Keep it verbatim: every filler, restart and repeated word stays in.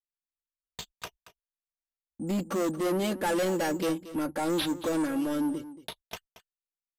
Biko denye kalenda gị maka nzukọ na Mọnde.